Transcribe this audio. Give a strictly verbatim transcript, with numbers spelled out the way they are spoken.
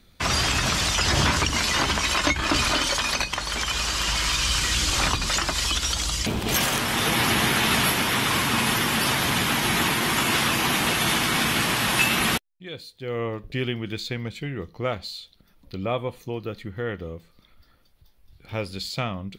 Yes, they are dealing with the same material, glass. The lava flow that you heard of has the sound